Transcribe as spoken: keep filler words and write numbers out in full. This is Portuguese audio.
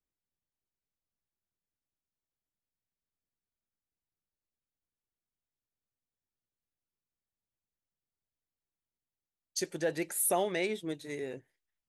Tipo de adicção mesmo, de.